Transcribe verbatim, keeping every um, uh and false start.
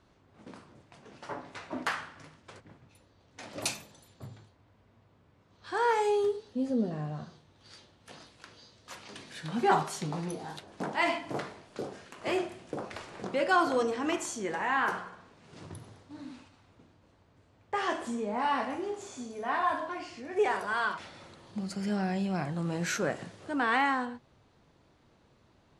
嗨，你怎么来了？什么表情你？哎，哎，你别告诉我你还没起来啊！嗯，大姐，赶紧起来了，都快十点了。我昨天晚上一晚上都没睡，干嘛呀？